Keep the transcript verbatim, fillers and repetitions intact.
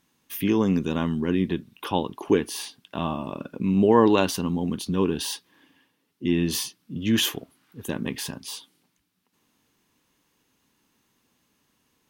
feeling that I'm ready to call it quits, uh, more or less at a moment's notice, is useful, if that makes sense.